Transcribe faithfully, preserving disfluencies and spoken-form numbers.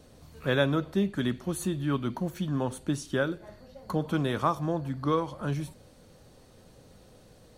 Elle a noté que les procédures de confinement spécial contenaient rarement du gore injustifié.